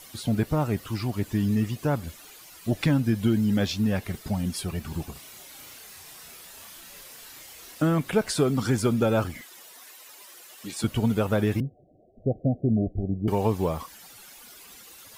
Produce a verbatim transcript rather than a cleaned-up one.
Son départ ait toujours été inévitable. Aucun des deux n'imaginait à quel point il serait douloureux. Un klaxon résonne dans la rue. Il se tourne vers Valérie, cherchant ses mots pour lui dire au revoir.